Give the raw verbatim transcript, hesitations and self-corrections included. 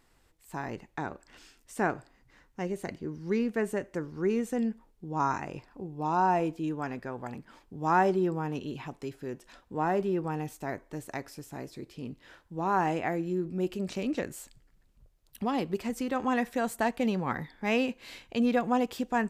side out. So, like I said, you revisit the reason why. Why do you want to go running? Why do you want to eat healthy foods? Why do you want to start this exercise routine? Why are you making changes? Why? Because you don't want to feel stuck anymore, right? And you don't want to keep on